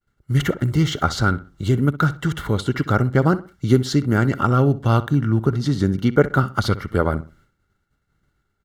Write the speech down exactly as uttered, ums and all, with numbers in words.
مےٚ چھُ اندیش آسان ییٚلہِ مےٚ کانٛہہ تیُتھ فٲصلہٕ چھُ کرُن پیوان ییٚمہِ سۭتۍ میانہِ علاوٕ باقٕے لوٗکن ہٕنٛزِ زندگی پٮ۪ٹھ کانٛہہ اثر چھُ پیوان۔